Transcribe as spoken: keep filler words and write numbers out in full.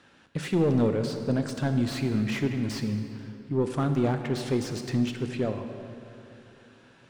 If you will notice, the next time you see them shooting a scene, you will find the actors' faces tinged with yellow.